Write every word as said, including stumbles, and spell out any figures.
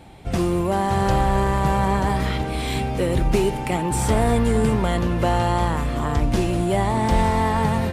Buah terbitkan senyuman bahagia.